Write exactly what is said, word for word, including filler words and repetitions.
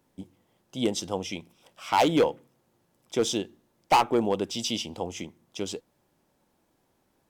低延迟通讯，还有就是大规模的机器型通讯，就是